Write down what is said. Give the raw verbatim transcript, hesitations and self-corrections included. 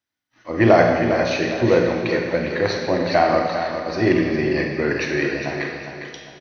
A világműveltség tulajdonképpeni központjának az élőlények bölcsőjének.